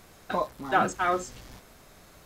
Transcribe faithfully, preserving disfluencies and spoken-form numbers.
Dad's house.